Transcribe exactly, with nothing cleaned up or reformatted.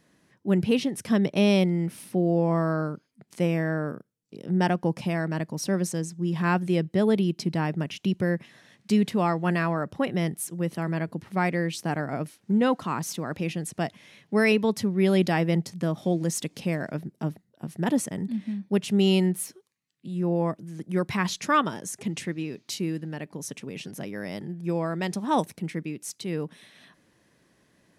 When patients come in for their medical care, medical services, we have the ability to dive much deeper due to our one-hour appointments with our medical providers that are of no cost to our patients, but we're able to really dive into the holistic care of of, of medicine, mm-hmm. which means your your past traumas contribute to the medical situations that you're in. Your mental health contributes to